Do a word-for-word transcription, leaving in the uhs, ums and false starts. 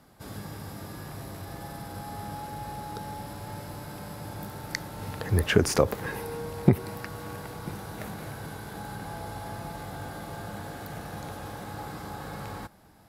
And it should stop.